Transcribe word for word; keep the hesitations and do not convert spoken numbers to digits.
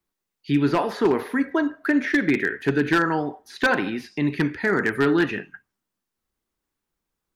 He was also a frequent contributor to the journal "Studies in Comparative Religion".